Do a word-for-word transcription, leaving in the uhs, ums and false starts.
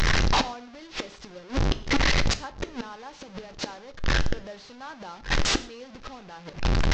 Hornbill festival ਇੱਕ ਸੱਤ ਨਾਲਾ ਸੱਭਿਆਚਾਰਕ ਪ੍ਰਦਰਸ਼ਨਾਂ ਦਾ ਸੁਮੇਲ ਦਿਖਾਉਂਦਾ ਹੈ